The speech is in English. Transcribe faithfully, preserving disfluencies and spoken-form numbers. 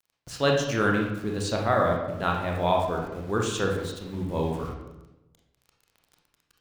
A sledge journey through the Sahara could not have offered a worse surface to move over.